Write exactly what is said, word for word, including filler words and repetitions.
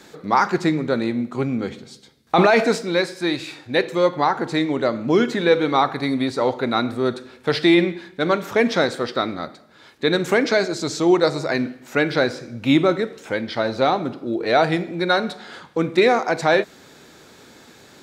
Marketingunternehmen gründen möchtest. Am leichtesten lässt sich Network Marketing oder Multilevel Marketing, wie es auch genannt wird, verstehen, wenn man Franchise verstanden hat. Denn im Franchise ist es so, dass es einen Franchisegeber gibt, Franchiser mit O R hinten genannt, und der erteilt